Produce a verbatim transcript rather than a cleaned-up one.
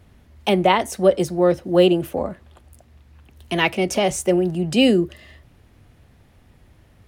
And that's what is worth waiting for. And I can attest that when you do,